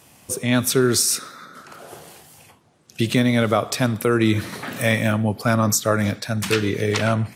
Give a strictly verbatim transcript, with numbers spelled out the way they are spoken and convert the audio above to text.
Answers beginning at about ten thirty a m We'll plan on starting at ten thirty a m